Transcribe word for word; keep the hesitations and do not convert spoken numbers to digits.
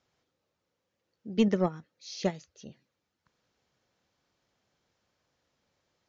Би два. Счастье.